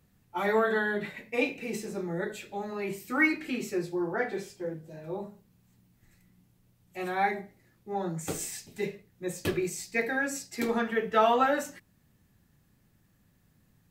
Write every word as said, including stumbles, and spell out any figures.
I ordered eight pieces of merch. Only three pieces were registered though. And I won Mister Beast stickers, two hundred dollars.